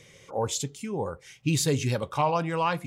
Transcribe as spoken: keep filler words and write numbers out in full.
or secure. He says you have a call on your life.